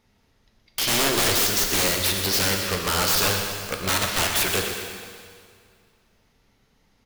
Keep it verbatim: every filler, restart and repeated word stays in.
Kia licensed the engine design from Mazda, but manufactured it.